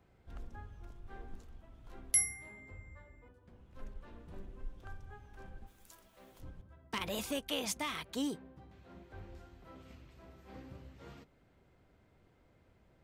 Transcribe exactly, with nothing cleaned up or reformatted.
Parece que está aquí.